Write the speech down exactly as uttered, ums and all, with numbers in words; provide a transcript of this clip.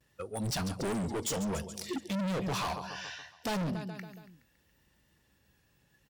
呃，我们讲的国语或中文，并没有不好，但